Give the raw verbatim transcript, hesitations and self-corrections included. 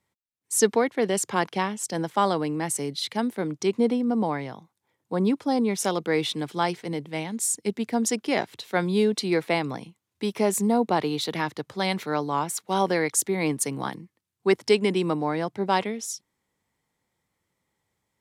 Support for this podcast and the following message come from Dignity Memorial. When you plan your celebration of life in advance, it becomes a gift from you to your family, because nobody should have to plan for a loss while they're experiencing one. With Dignity Memorial Providers,